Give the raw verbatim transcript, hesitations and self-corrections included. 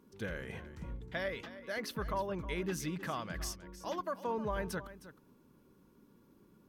day. Hey, thanks for calling A to Z Comics. All of our phone lines are...